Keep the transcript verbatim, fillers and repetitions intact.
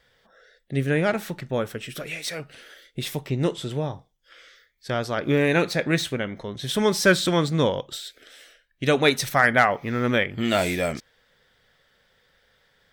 And even though he had a fucking boyfriend, she was like, yeah, so he's fucking nuts as well. So I was like, well, you don't take risks with them cunts. If someone says someone's nuts, you don't wait to find out, you know what I mean? No, you don't.